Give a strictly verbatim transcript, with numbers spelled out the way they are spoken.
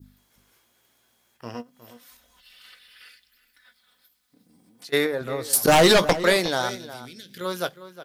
Ujú, ujú. Sí, el rosa. Ahí lo compré en la Divina, creo es la